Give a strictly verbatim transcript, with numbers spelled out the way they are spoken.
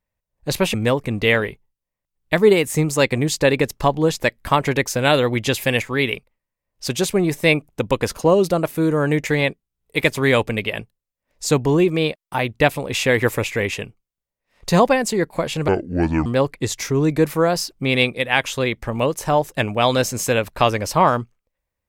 especially milk and dairy. Every day it seems like a new study gets published that contradicts another we just finished reading. So just when you think the book is closed on a food or a nutrient, it gets reopened again. So believe me, I definitely share your frustration. To help answer your question about whether milk is truly good for us, meaning it actually promotes health and wellness instead of causing us harm,